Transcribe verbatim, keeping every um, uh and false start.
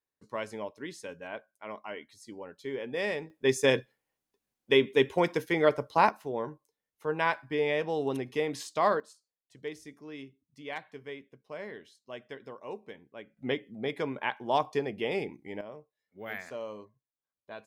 surprising all three said that. I don't, I could see one or two. And then they said they, they point the finger at the platform for not being able, when the game starts, to basically deactivate the players. Like they're, they're open, like make, make them at, locked in a game, you know? Wow. And so that's,